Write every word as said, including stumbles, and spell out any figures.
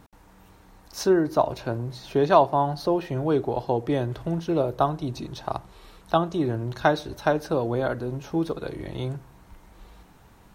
次日早晨，学校方搜寻未果后便通知了当地警察，当地人开始猜测韦尔登出走的原因。